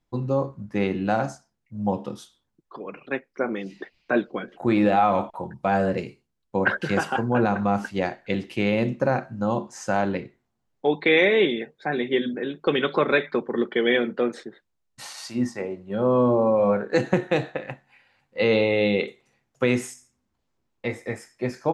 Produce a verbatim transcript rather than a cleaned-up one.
mundo de las motos. Correctamente, tal cual. Cuidado, compadre, porque es como la mafia, el que entra no sale. Ok, o sea, elegí el, el camino correcto por lo que veo entonces. Sí, señor. Eh, pues es, es, es